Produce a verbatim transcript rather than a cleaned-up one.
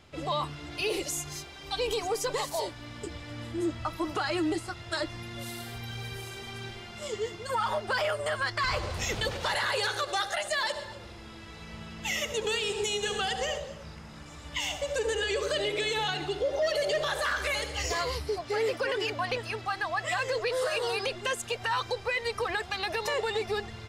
Is, nakikiusap ako. Ako ba yung nasaktan? No, ako ba yung namatay? Nagparaya ka ba, Crisan? Di ba hindi naman? Ito na lang yung kaligayahan ko. Kukunin niyo pa sa akin! Kung pwede ko lang ibalik yung panahon, gagawin ko, iniligtas kita. Kung pwede ko lang talaga mabalik yun.